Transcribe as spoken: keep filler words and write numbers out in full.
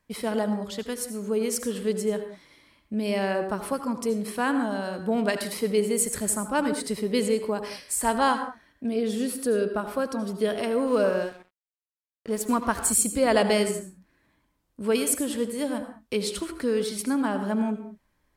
puis faire l'amour. Je sais pas si vous voyez ce que je veux dire. Mais euh, parfois, quand t'es une femme, euh, bon, bah, tu te fais baiser, c'est très sympa, mais tu te fais baiser, quoi. Ça va. Mais juste, euh, parfois, t'as envie de dire, eh oh, euh, laisse-moi participer à la baise. Vous voyez ce que je veux dire ? Et je trouve que Ghislain m'a vraiment